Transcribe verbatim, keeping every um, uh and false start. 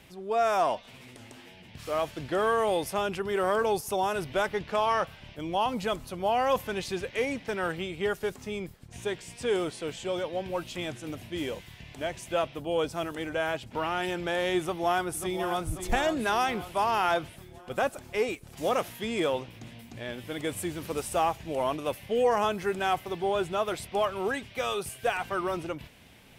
as well. Start off the girls, one hundred meter hurdles. Solana's Becca Carr in long jump tomorrow finishes eighth in her heat here, fifteen six two, so she'll get one more chance in the field. Next up, the boys' one hundred meter dash. Brian Mays of Lima Senior runs ten nine five, but that's eighth. What a field. And it's been a good season for the sophomore. On to the four hundred now for the boys. Another Spartan, Rico Stafford runs it